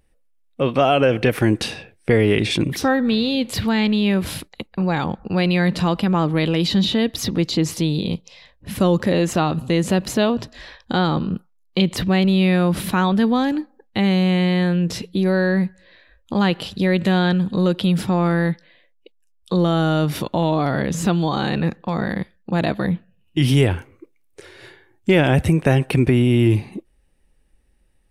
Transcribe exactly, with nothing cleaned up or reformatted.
A lot of different variations. For me, it's when you, well, when you're talking about relationships, which is the focus of this episode, um, it's when you found the one and you're like, you're done looking for love or someone or whatever. Yeah. Yeah, I think that can be